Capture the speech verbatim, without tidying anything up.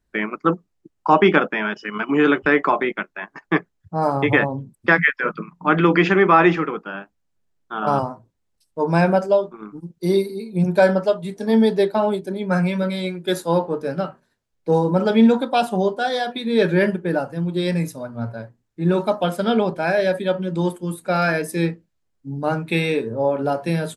पे, मतलब कॉपी करते हैं वैसे, मैं मुझे लगता है कॉपी करते हैं। हाँ ठीक है, हाँ क्या कहते हो तुम? और लोकेशन भी बाहर ही शूट होता है। हाँ। हाँ। तो मैं मतलब हम्म। इ, इ- इनका मतलब जितने में देखा हूँ इतनी महंगे महंगे इनके शौक होते हैं ना। तो मतलब इन लोग के पास होता है या फिर ये रेंट पे लाते हैं, मुझे ये नहीं समझ में आता है। इन लोग का पर्सनल होता है या फिर अपने दोस्त वोस्त का ऐसे मांग के और लाते हैं